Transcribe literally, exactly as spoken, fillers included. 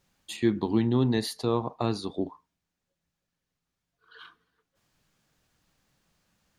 Monsieur Bruno Nestor Azerot.